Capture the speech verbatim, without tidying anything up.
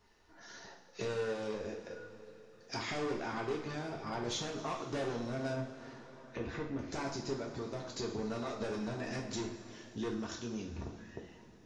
احاول اعالجها علشان اقدر ان انا الخدمه بتاعتي تبقى برودكتيف، وان انا اقدر ان انا ادي للمخدومين.